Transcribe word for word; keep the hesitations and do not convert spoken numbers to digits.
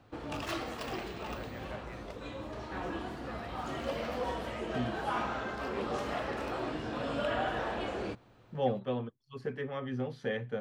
Bom, pelo menos você teve uma visão certa